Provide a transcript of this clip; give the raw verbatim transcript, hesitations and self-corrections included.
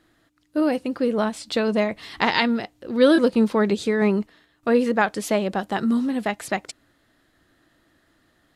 Oh, I think we lost Joe there. I- I'm really looking forward to hearing what he's about to say about that moment of expectation.